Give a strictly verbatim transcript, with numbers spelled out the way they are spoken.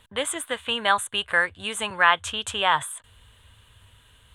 This is the female speaker using R A D T T S.